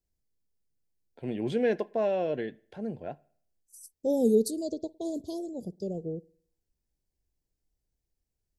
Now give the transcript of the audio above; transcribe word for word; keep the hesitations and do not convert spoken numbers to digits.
그러면 요즘에 떡바를 파는 거야? 어, 요즘에도 떡밥은 파는 것 같더라고.